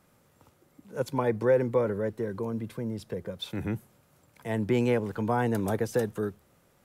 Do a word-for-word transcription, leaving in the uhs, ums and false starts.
that's my bread and butter right there, going between these pickups. Mm-hmm. And being able to combine them, like I said, for